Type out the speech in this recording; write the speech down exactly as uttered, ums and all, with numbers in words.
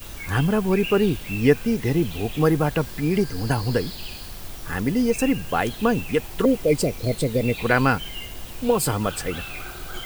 हाम्रा वरिपरि यति धेरै भोकमरीबाट पीडित हुँदा हुँदै हामीले यसरी बाइकमा यत्रो पैसा खर्च गर्ने कुरामा म सहमत छैन।